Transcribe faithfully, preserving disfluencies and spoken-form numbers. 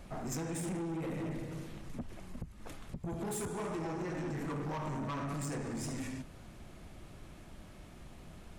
les industries minières, pour concevoir des modèles de développement urbain plus inclusifs.